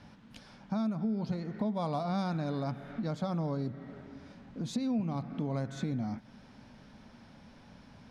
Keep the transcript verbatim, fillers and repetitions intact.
Hän huusi kovalla äänellä ja sanoi, siunattu olet sinä,